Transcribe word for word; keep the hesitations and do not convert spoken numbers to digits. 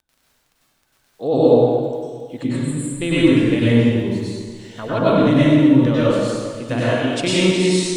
Or you can play with the learning rules. Now what the learning rule does is that it changes